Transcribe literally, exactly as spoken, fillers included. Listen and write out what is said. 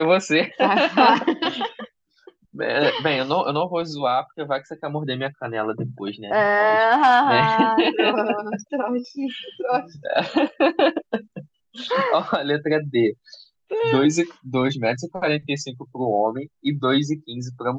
você. Bem, bem, eu não, eu não vou zoar, porque vai que você quer morder minha canela depois, né? Não pode. Ah, Bem, trouxa, trouxa. ó, a letra D. dois, e- dois metros e quarenta e cinco para o homem e dois e quinze para a